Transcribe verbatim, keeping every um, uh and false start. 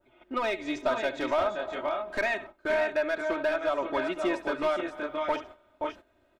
Nu există așa ceva. Cred că demersul de azi al opoziției este doar o